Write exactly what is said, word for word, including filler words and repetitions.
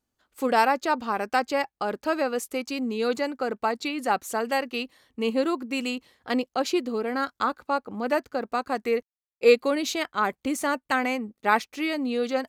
फुडाराच्या भारताचे अर्थवेवस्थेची नियोजन करपाचीय जापसालदारकी नेहरूक दिली आनी अशी धोरणां आंखपाक मदत करपा खातीर एकुणशे आठ्ठीसांत ताणें राष्ट्रीय नियोजन